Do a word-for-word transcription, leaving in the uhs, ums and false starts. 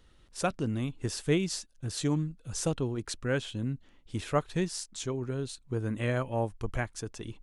Suddenly, his face assumed a subtle expression. He shrugged his shoulders with an air of perplexity.